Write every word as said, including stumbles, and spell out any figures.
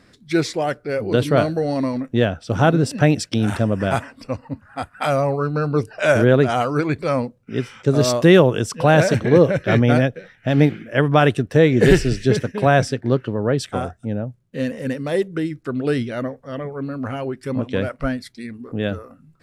just like that with That's right. number one on it. Yeah. So how did this paint scheme come about? I don't, I don't remember that. Really? I really don't. It's because it's uh, still it's classic look. I mean, that, I mean, everybody can tell you this is just a classic look of a race car. I, you know. And and it may be from Lee. I don't I don't remember how we come okay. up with that paint scheme. But, yeah. Uh,